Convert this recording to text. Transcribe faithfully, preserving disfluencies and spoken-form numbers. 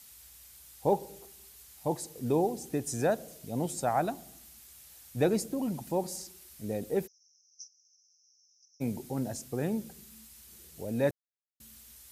هوك هوكس لو ستيتس ذات ينص على the restoring force اللي هي الاف on a spring والتي